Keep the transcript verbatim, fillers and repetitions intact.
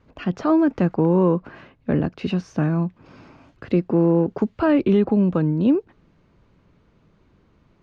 다 처음 왔다고 연락 주셨어요. 그리고 구팔일공 번님